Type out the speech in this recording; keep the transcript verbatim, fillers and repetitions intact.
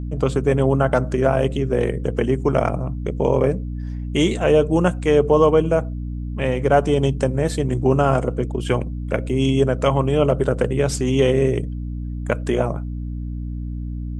Entonces tiene una cantidad X de, de películas que puedo ver. Y hay algunas que puedo verlas eh, gratis en internet sin ninguna repercusión. Que aquí en Estados Unidos la piratería sí es castigada.